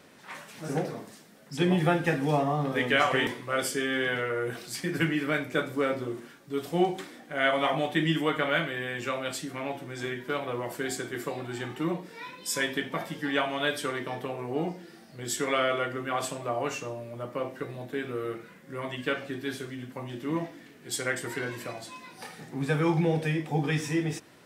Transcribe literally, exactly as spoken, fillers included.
C'est bon. deux mille vingt-quatre voix. Hein, d'écart, oui. Bah, c'est euh, deux mille vingt-quatre voix de, de trop. Euh, on a remonté mille voix quand même, et je remercie vraiment tous mes électeurs d'avoir fait cet effort au deuxième tour. Ça a été particulièrement net sur les cantons ruraux, mais sur l'agglomération la, de La Roche, on n'a pas pu remonter le, le handicap qui était celui du premier tour, et c'est là que se fait la différence. Vous avez augmenté, progressé, mais